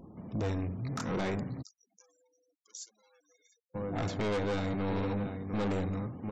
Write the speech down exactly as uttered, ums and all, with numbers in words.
Then like as well as I know Malayalam.